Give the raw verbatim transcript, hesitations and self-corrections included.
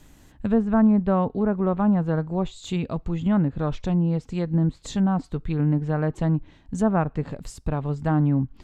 Wezwanie do uregulowania zaległości opóźnionych roszczeń jest jednym z trzynastu pilnych zaleceń zawartych w sprawozdaniu.